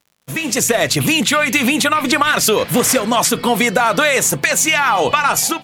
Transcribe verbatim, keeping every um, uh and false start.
vinte e sete, vinte e oito e vinte e nove de março, você é o nosso convidado especial para a Super